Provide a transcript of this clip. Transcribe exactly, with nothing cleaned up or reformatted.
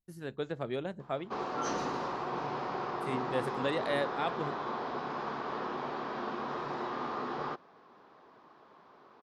¿Ese es el quiz de Fabiola, de Fabi? Sí, de la secundaria. Eh, ah, pues